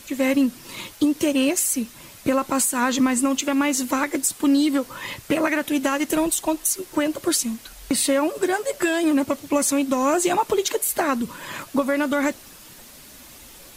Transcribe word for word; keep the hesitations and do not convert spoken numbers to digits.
tiverem interesse pela passagem, mas não tiver mais vaga disponível pela gratuidade, terão um desconto de cinquenta por cento. Isso é um grande ganho, né, para a população idosa e é uma política de Estado. O governador